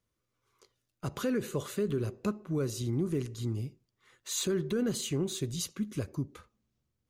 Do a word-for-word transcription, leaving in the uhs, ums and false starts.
Après le forfait de la Papouasie-Nouvelle-Guinée, seules deux nations se disputent la coupe.